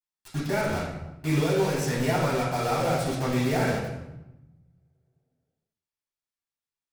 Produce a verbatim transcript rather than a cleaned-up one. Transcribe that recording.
escucharla y luego enseñaban la palabra a sus familiares.